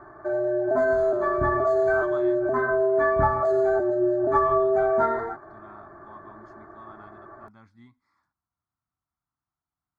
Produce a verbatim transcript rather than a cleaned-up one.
Ale ktorá bola veľmi šmiklá na, na daždi,